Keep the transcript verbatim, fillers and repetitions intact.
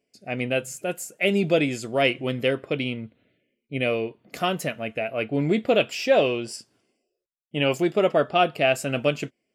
I mean, that's that's anybody's right when they're putting, you know, content like that. Like when we put up shows, you know, if we put up our podcast and a bunch of